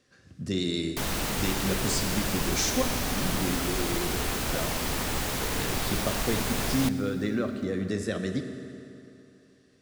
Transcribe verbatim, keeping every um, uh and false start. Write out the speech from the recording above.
des, des, la possibilité de choix, des, des, alors, qui est parfois effective dès lors qu'il y a eu des airs médicaux.